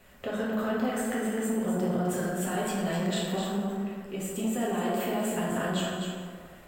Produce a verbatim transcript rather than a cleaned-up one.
Doch im Kontext gesessen und in unsere Zeit hineingesprochen, ist dieser Leitvers ein Anspruch,